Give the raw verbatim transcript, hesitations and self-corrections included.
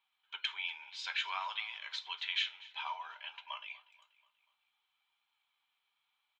Between sexuality, exploitation, power, and money.